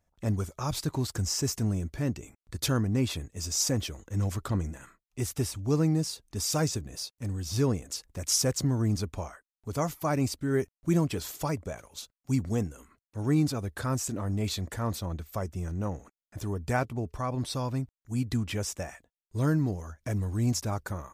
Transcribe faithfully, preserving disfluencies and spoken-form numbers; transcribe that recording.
And with obstacles consistently impending, determination is essential in overcoming them. It's this willingness, decisiveness, and resilience that sets Marines apart. With our fighting spirit, we don't just fight battles, we win them. Marines are the constant our nation counts on to fight the unknown. And through adaptable problem solving, we do just that. Learn more at marines dot com.